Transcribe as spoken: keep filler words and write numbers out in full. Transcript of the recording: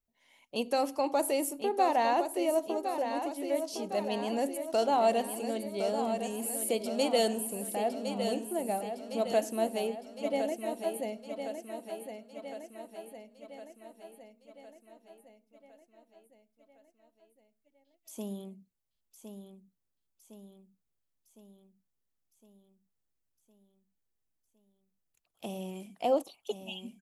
Então ficou um passeio super Então ficou um barato e passeio ela falou super que foi muito barato e ela falou que divertida. A foi muito menina toda divertida. A hora assim menina toda olhando hora e assim se admirando, olhando, assim, se sabe? admirando, Muito assim, legal. se De uma admirando, próxima vez, sabe? De uma seria próxima legal vez, fazer. de uma próxima vez, de uma próxima vez, de uma próxima vez, de uma próxima vez, de uma próxima vez, de uma próxima vez. Sim, sim, sim, sim, sim, sim, sim. É, é outra que tem.